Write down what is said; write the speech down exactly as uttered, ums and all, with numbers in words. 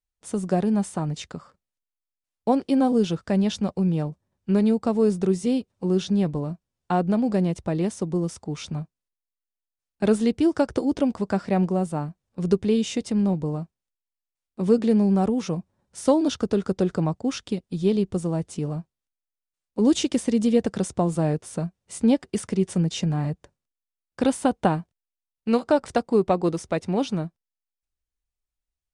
Со с горы на саночках. Он и на лыжах, конечно, умел, но ни у кого из друзей лыж не было, а одному гонять по лесу было скучно. Разлепил как-то утром к вакахрям глаза, в дупле еще темно было. Выглянул наружу, солнышко только-только макушки елей позолотило. Лучики среди веток расползаются, снег искриться начинает. Красота! Но как в такую погоду спать можно?